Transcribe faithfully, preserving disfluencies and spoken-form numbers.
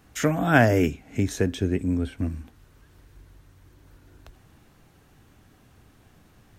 "Try," he said to the Englishman.